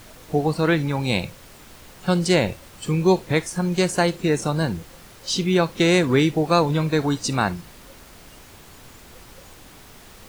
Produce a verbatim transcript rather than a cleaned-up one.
보고서를 인용해 현재 중국 백삼 개 사이트에서는 십이억 개의 웨이보가 운영되고 있지만